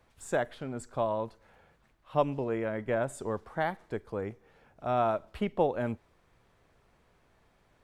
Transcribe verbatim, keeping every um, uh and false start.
section is called, humbly, I guess, or practically, uh, people and